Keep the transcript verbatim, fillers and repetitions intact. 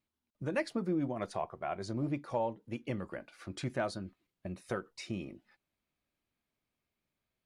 The next movie we want to talk about is a movie called The Immigrant from two thousand thirteen.